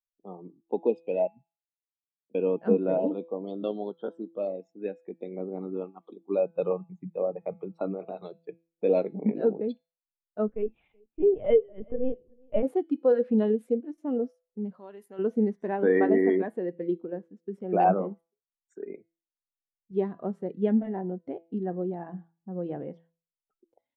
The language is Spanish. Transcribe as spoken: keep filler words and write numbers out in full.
um, poco esperada, pero te la Ok. recomiendo mucho así para esos días que tengas ganas de ver una película de terror que sí te va a dejar pensando en la noche. Te la recomiendo mucho. Ok, ok. Sí, eh, eh, también ese tipo de finales siempre son los mejores, ¿no? Los inesperados para esa Sí, clase de películas, especialmente. claro, sí. Ya, o sea, ya me la anoté y la voy a, la voy a ver.